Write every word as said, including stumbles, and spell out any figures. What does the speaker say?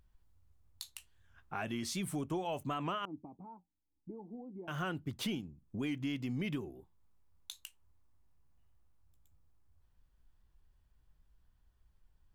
I dey see photo of mama and papa. They hold their hand pikin wey dey the middle.